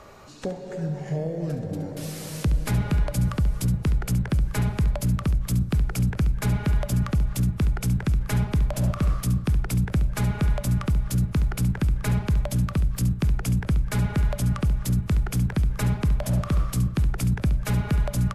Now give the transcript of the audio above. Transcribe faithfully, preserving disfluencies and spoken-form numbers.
Fucking Hollywood.